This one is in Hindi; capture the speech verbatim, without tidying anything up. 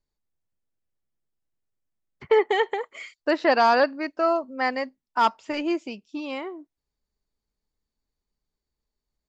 तो शरारत भी तो मैंने आपसे ही सीखी है।